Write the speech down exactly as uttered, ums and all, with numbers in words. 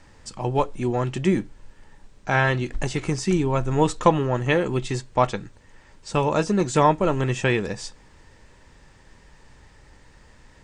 or what you want to do. And you, as you can see, you have the most common one here, which is button. So as an example, I'm going to show you this.